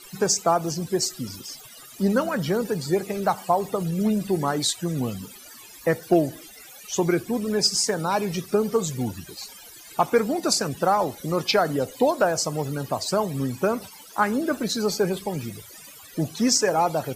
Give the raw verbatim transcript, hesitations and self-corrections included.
testadas em pesquisas. E não adianta dizer que ainda falta muito mais que um ano. É pouco, sobretudo nesse cenário de tantas dúvidas. A pergunta central que nortearia toda essa movimentação, no entanto, ainda precisa ser respondida. O que será da